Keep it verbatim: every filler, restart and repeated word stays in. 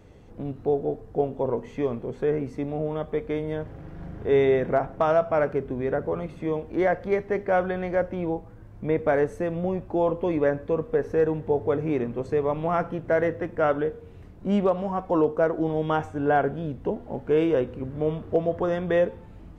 un poco con corrupción. Entonces hicimos una pequeña eh, raspada para que tuviera conexión, y aquí este cable negativo me parece muy corto y va a entorpecer un poco el giro. Entonces vamos a quitar este cable y vamos a colocar uno más larguito, ok. Aquí, como pueden ver,